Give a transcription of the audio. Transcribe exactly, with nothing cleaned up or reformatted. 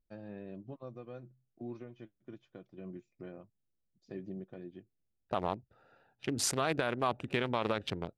Ee, buna da ben Uğurcan Çakır'ı çıkartacağım bir üst tura ya. Sevdiğim bir kaleci. Tamam. Şimdi Snyder mi Abdülkerim Bardakçı mı?